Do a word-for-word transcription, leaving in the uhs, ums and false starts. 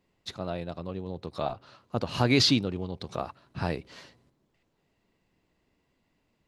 しかないなんか乗り物とか、あと激しい乗り物とか、はい。